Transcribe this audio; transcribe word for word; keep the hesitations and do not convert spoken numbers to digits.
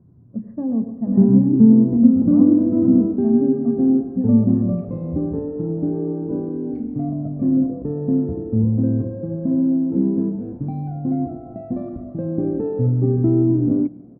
A fellow Canadian teaching wrong understanding of Zionism.